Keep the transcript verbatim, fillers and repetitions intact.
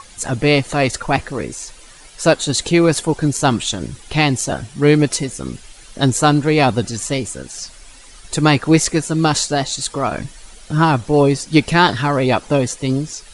are barefaced quackeries, such as cures for consumption, cancer, rheumatism, and sundry other diseases. To make whiskers and moustaches grow. Ah, boys, you can't hurry up those things.